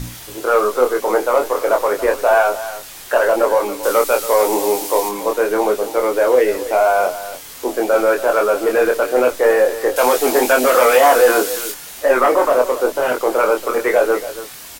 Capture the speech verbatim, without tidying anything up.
Lo que comentabas, porque la policía está cargando con pelotas, con, con botes de humo y con chorros de agua y está intentando echar a las miles de personas que, que estamos intentando rodear el, el banco para protestar contra las políticas del,